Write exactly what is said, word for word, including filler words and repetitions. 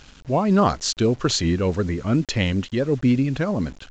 Why not still proceed over the untamed yet obedient element?